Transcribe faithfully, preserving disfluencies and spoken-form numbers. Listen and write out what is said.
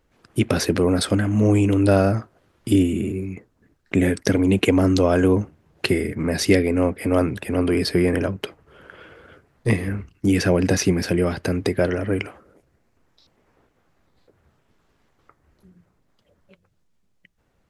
y pasé por una zona muy inundada y le terminé quemando algo que me hacía que no, que no, and- que no anduviese bien el auto. Eh, y esa vuelta sí me salió bastante caro el arreglo.